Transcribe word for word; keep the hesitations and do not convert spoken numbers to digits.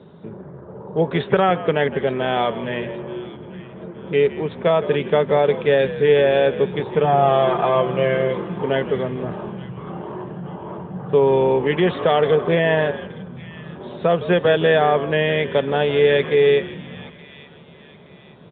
वो किस तरह कनेक्ट करना है आपने, कि उसका तरीकाकार कैसे है, तो किस तरह आपने कनेक्ट करना। तो वीडियो स्टार्ट करते हैं। सबसे पहले आपने करना ये है कि